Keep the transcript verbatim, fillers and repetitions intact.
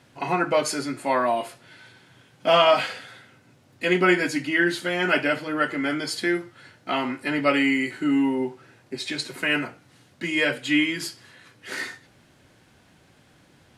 A hundred bucks isn't far off. Uh, anybody that's a Gears fan, I definitely recommend this to. Um, anybody who is just a fan of B F Gs,